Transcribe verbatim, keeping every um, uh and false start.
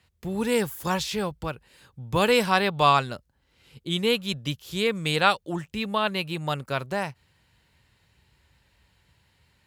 पूरे फर्शै उप्पर बड़े हारे बाल न! इ'नें गी दिक्खियै मेरा उल्टी मारने गी मन करदा ऐ।